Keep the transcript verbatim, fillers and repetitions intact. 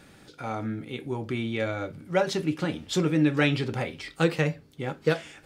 Um, it will be uh, relatively clean, sort of in the range of the page. Okay. Yeah. Yep.